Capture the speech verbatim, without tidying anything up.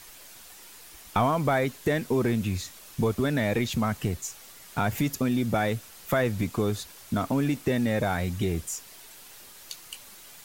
I wan buy ten oranges, but when I reach market, I fit only buy five because na only ten naira I get.